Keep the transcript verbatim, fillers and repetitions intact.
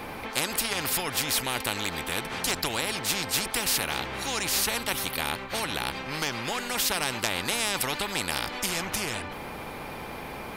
εμ τι εν φορ τζι Smart Unlimited και το ελ τζι τζι τέσσερα. Χωρίς σεντ αρχικά, όλα με μόνο σαράντα εννέα ευρώ το μήνα. Η εμ τι εν.